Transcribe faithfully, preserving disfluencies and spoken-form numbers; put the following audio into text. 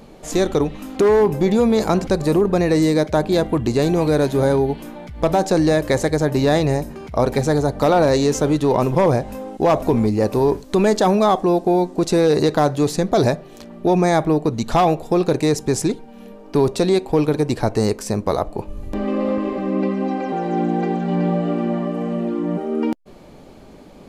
Share करूं, तो video में अंत तक ज़रूर बने रहिएगा ताकि आपको डिज़ाइन वगैरह जो है वो पता चल जाए, कैसा कैसा डिज़ाइन है और कैसा कैसा कलर है, ये सभी जो अनुभव है वो आपको मिल जाए। तो तो मैं चाहूँगा आप लोगों को कुछ एक आध जो सैंपल है वो मैं आप लोगों को दिखाऊँ खोल करके स्पेशली। तो चलिए खोल करके दिखाते हैं एक सैंपल आपको।